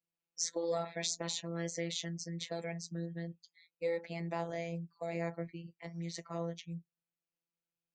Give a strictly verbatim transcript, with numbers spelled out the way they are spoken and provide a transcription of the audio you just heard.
The school offers specializations in children's movement, European ballet, choreography, and musicology.